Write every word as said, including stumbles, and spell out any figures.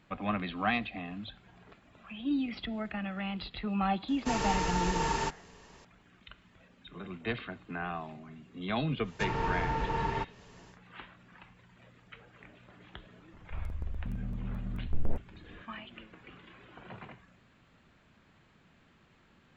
With one of his ranch hands. Well, he used to work on a ranch, too, Mike. He's no better than you. It's a little different now. He owns a big ranch.